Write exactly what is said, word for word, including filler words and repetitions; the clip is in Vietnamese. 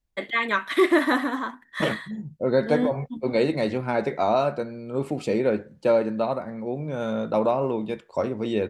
Đẹp trai nhật. Ok, chắc Ừ. con tôi nghĩ ngày số hai chắc ở trên núi Phú Sĩ rồi chơi trên đó rồi ăn uống ờ, đâu đó luôn chứ khỏi phải về